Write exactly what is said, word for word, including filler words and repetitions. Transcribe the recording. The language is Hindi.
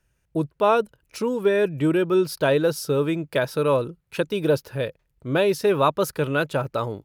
उत्पाद Trueware durable stylus serving casserole क्षतिग्रस्त है, मैं इसे वापस करना चाहता हूँ।